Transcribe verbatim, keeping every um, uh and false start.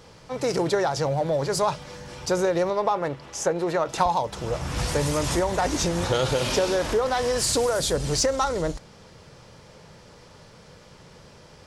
地图就雅琪红荒梦，我就说，就是联盟都把你们神族就挑好图了，对，你们不用担心，就是不用担心输了选图，先帮你们。